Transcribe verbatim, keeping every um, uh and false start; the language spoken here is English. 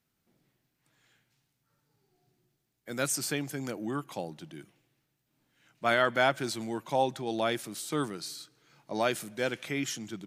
And that's the same thing that we're called to do. By our baptism, we're called to a life of service, a life of dedication to the